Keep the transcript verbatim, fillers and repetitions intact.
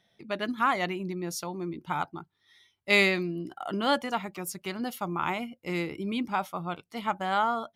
hvordan har jeg det egentlig med at sove med min partner? Øhm, og noget af det, der har gjort sig gældende for mig øh, i mine parforhold, det har været,